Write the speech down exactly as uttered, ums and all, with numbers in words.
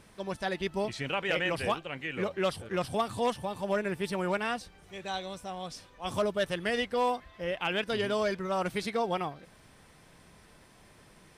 cómo está el equipo. Y sin rápidamente, eh, los, tú tranquilo. Lo, los, los Juanjos, Juanjo Moreno, el fisio, muy buenas. ¿Qué tal? ¿Cómo estamos? Juanjo López, el médico. Eh, Alberto Lledó, el preparador físico. Bueno,